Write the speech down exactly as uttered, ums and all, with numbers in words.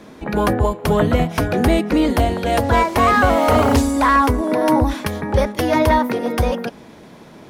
You make me lele, baby. Baby, your love, you take